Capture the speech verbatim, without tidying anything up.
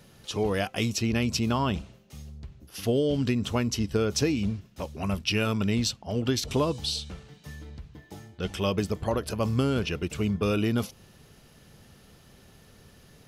Victoria eighteen eighty-nine. Formed in twenty thirteen, but one of Germany's oldest clubs. The club is the product of a merger between Berliner